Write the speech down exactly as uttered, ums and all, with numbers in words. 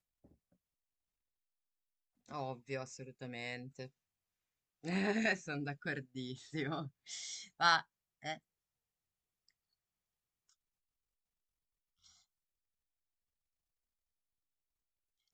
Ovvio, assolutamente. Sono d'accordissimo. Ma eh,